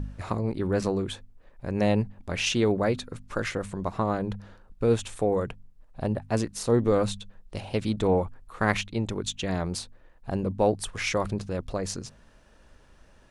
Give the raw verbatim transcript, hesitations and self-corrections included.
hung irresolute, and then, by sheer weight of pressure from behind, burst forward, and as it so burst, the heavy door crashed into its jambs, and the bolts were shot into their places.